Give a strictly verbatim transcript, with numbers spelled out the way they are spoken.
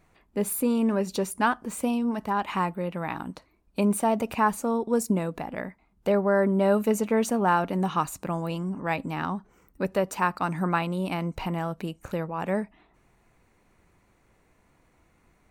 The scene was just not the same without Hagrid around. Inside the castle was no better. There were no visitors allowed in the hospital wing right now, with the attack on Hermione and Penelope Clearwater.